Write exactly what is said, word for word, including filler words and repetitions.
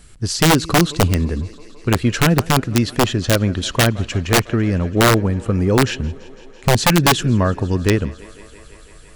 The sea is close to Hindon, but if you try to think of these fish as having described a trajectory in a whirlwind from the ocean, consider this remarkable datum.